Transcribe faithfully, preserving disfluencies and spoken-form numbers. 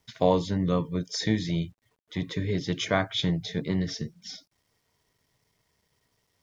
falls in love with Suzy due to his attraction to innocence.